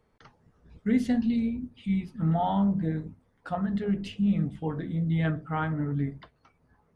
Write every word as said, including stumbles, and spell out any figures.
Recently he is among the commentary team for the Indian Premier League.